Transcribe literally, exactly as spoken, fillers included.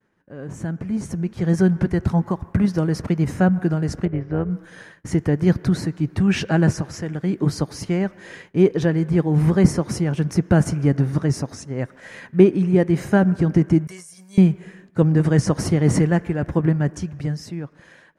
euh, simpliste, mais qui résonne peut-être encore plus dans l'esprit des femmes que dans l'esprit des hommes, c'est-à-dire tout ce qui touche à la sorcellerie, aux sorcières, et j'allais dire aux vraies sorcières. Je ne sais pas s'il y a de vraies sorcières, mais il y a des femmes qui ont été désignées comme de vraies sorcières, et c'est là que la problématique, bien sûr,